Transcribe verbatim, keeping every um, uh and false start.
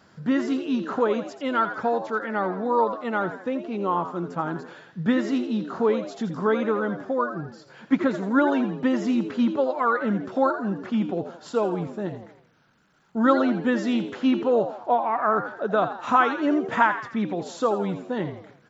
Busy equates in our culture, in our world, in our thinking oftentimes, busy equates to greater importance. Because really busy people are important people, so we think. Really busy people are the high impact people, so we think.